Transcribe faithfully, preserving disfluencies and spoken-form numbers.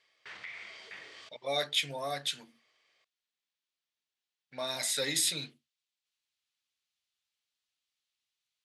Ótimo, ótimo. Massa, aí sim.